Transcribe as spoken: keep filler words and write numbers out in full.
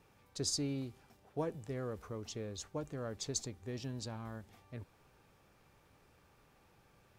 to see what their approach is, what their artistic visions are, and